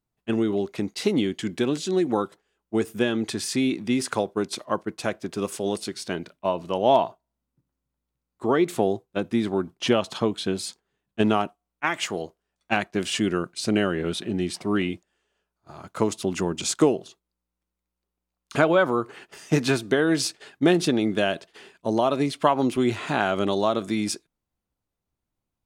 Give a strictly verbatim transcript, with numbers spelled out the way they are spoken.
and we will continue to diligently work with them to see these culprits are protected to the fullest extent of the law. Grateful that these were just hoaxes and not actual active shooter scenarios in these three uh, coastal Georgia schools. However, it just bears mentioning that a lot of these problems we have and a lot of these